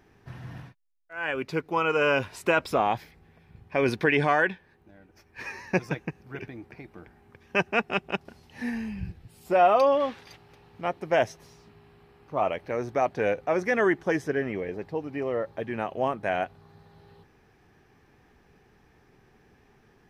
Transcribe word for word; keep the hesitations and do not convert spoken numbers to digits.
All right, we took one of the steps off. How was it? Pretty hard? There it is. It was like ripping paper. So, not the best product. I was about to, I was going to replace it anyways. I told the dealer I do not want that.